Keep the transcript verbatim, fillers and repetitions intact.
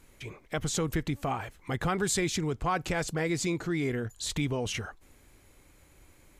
Episode fifty-five, my conversation with Podcast Magazine creator Steve Olsher.